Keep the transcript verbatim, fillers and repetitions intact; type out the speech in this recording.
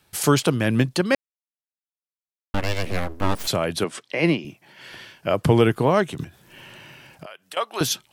First Amendment demand. On either both sides of any uh, political argument. Uh, Douglas